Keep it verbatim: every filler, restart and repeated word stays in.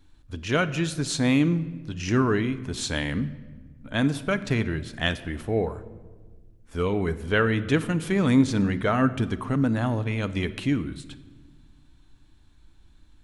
The judge is the same, the jury the same, and the spectators as before, though with very different feelings in regard to the criminality of the accused.